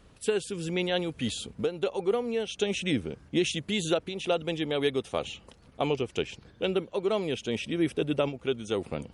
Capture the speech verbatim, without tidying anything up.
sukcesy w zmienianiu PiSu. Będę ogromnie szczęśliwy, jeśli PiS za pięć lat będzie miał jego twarz, a może wcześniej. Będę ogromnie szczęśliwy i wtedy dam mu kredyt zaufania.